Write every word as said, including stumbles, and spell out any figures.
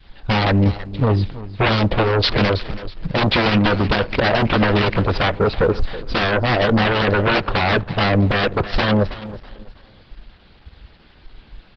um, is allowing players kind of enter in where the deck, uh, enter where the deck into software space. So uh, now we have a red cloud, um, but it's saying